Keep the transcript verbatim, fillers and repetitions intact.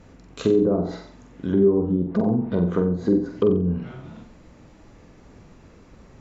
Kay Das, Leo Hee Tong and Francis Ng.